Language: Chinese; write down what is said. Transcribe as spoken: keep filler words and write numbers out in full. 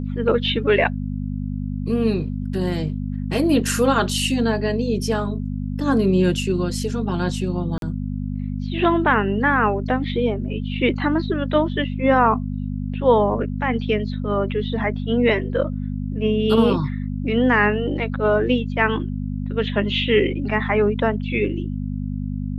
次都去不了。嗯，对。哎，你除了去那个丽江、大理，你有去过西双版纳去过吗？西双版纳我当时也没去，他们是不是都是需要坐半天车，就是还挺远的，离嗯，云南那个丽江这个城市应该还有一段距离。